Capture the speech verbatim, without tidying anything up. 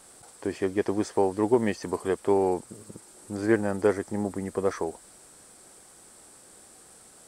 То есть я где-то высыпал в другом месте бы хлеб, то зверь, наверное, даже к нему бы не подошел.